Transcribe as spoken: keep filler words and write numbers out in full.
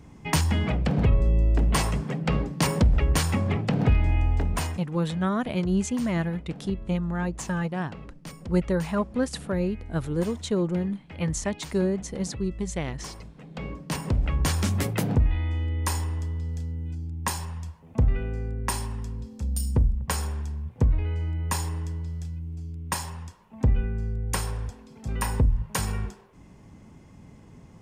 It was not an easy matter to keep them right side up, with their helpless freight of little children and such goods as we possessed.